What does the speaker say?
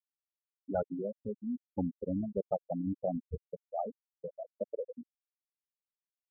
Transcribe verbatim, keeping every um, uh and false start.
La diòcesi comprèn el departament francès de Valls, de l'Alta Provença.